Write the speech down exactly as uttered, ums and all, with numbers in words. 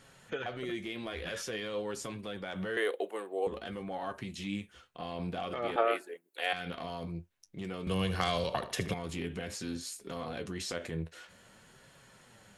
having a game like S A O or something like that, very open world MMORPG, um, that would uh-huh. be amazing. And um, you know, knowing how our technology advances uh, every second.